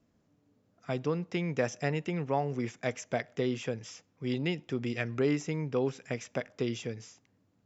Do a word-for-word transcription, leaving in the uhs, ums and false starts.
I don't think there's anything wrong with expectations we need to be embracing those expectations